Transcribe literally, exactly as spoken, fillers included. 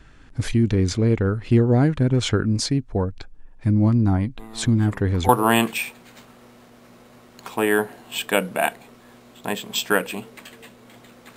A few days later, he arrived at a certain seaport, and one night, soon after his quarter inch clear scud back. It's nice and stretchy.